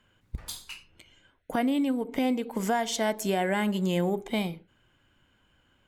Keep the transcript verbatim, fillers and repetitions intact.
Kwa nini hupendi kuvaa shati ya rangi nyeupe?